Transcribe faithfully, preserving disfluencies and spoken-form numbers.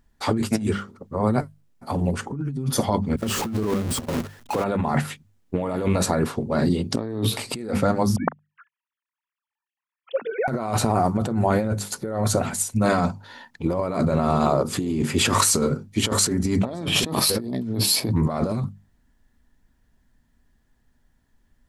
صحابي كتير، اه لا، هم مش كل دول صحاب، ما ينفعش كل دول ولا صحاب، كل عليهم معارفي ولا عليهم ناس عارفهم يعني، ايوه صح. كده فاهم قصدي. حاجة مثلا عامة معينة تفتكرها مثلا حاسس إنها اللي هو لا، ده أنا في في شخص في شخص جديد اه مثلا الشخص اكتشفته يعني بس. من بعدها.